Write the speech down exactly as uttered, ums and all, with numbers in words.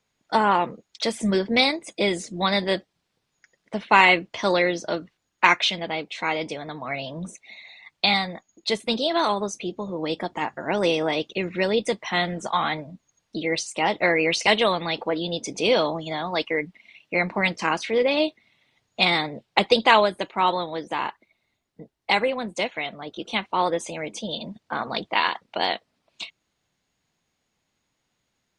um, just movement is one of the the five pillars of action that I try to do in the mornings. And just thinking about all those people who wake up that early, like it really depends on your sched or your schedule and like what you need to do, you know, like your your important tasks for the day. And I think that was the problem was that everyone's different. Like you can't follow the same routine um, like that. But